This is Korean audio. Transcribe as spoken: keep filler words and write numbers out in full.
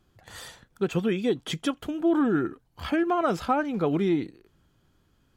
그러니까 저도 이게 직접 통보를 할 만한 사안인가, 우리